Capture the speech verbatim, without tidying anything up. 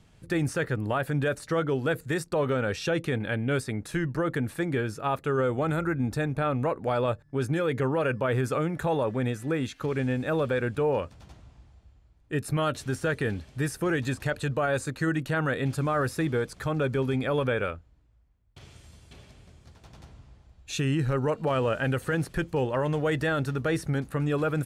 fifteen second life and death struggle left this dog owner shaken and nursing two broken fingers after a one hundred ten pound Rottweiler was nearly garroted by his own collar when his leash caught in an elevator door. It's March the second. This footage is captured by a security camera in Tamara Siebert's condo building elevator. She, her Rottweiler and a friend's pitbull are on the way down to the basement from the eleventh